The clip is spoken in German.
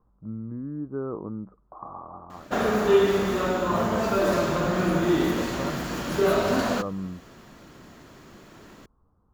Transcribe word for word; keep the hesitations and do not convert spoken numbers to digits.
müde und ah, ähm,